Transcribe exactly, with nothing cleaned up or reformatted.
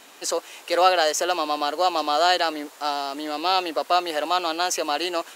Eso, quiero agradecerle a mamá Margot, a mamá Daira, a mi, a mi mamá, a mi papá, a mis hermanos, a Nancy, a Marino,